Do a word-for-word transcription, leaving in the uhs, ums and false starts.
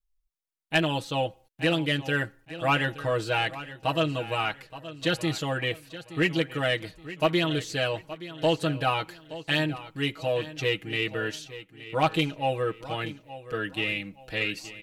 And also Dylan Genter, Ryder Korzak, Pavel Novak, Justin Sordiff, Ridley Craig, Fabian Lucelle, Bolton Dock, and recalled Jake Neighbors, rocking over point per game pace.